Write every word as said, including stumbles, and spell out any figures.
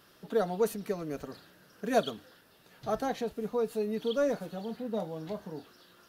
Прямо восемь километров. Рядом. А так сейчас приходится не туда ехать, а вон туда, вон, вокруг.